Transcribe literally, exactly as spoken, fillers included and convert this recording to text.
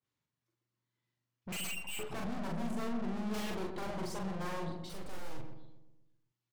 Mais établit des dizaines de milliards de tonnes de sédiments du piétonnier.